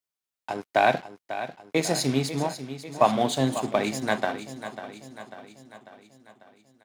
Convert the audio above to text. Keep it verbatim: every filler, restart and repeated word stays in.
Altar, altar, es asimismo famosa en su país natal.